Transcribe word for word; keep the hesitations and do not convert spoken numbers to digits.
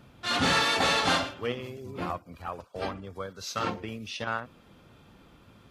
Way out in California where the sunbeams shine.